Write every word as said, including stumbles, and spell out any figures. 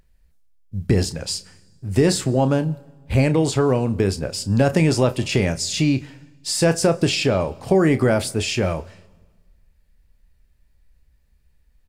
business. This woman handles her own business. Nothing is left to chance. She sets up the show, choreographs the show,